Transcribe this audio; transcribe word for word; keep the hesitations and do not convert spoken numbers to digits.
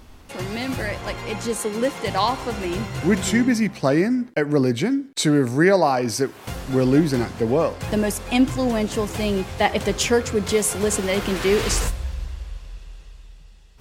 remember it, like it just lifted off of me. We're too busy playing at religion to have realized that we're losing at the world. The most influential thing that if the church would just listen, they can do is